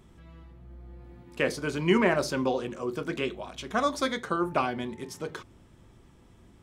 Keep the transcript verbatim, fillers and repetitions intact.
Okay, so there's a new mana symbol in Oath of the Gatewatch. It kind of looks like a curved diamond. It's the